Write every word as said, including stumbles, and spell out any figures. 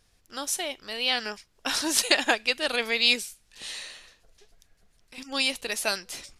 No sé, mediano. O sea, ¿a qué te referís? Es muy estresante.